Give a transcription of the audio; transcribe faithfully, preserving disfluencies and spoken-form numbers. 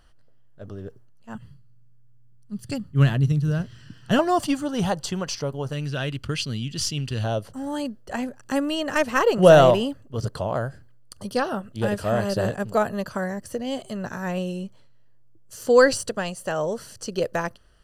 I believe it. Yeah. That's good. You want to add anything to that? I don't know if you've really had too much struggle with anxiety personally. You just seem to have. Well, I, I, I mean, I've had anxiety. Well, with a car. Yeah. You got I've a car had accident. A, I've gotten in a car accident, and I forced myself to get back